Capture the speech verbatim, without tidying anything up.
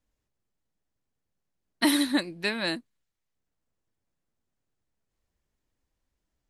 Değil mi?